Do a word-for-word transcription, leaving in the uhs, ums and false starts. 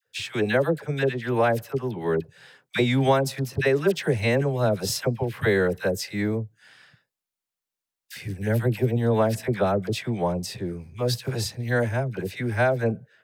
If you never committed your life to the Lord, but you want to today, lift your hand and we'll have a simple prayer if that's you. If you've never given your life to God, but you want to, most of us in here have, but if you haven't,